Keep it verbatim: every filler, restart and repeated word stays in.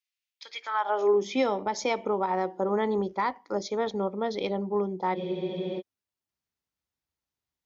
Tot i que la resolució va ser aprovada per unanimitat, les seves normes eren voluntàries.